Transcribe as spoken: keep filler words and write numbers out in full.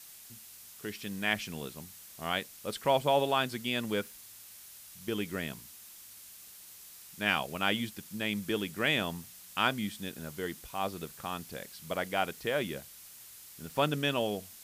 Christian nationalism. All right, let's cross all the lines again with Billy Graham. Now, when I use the name Billy Graham, I'm using it in a very positive context. But I got to tell you, in the fundamental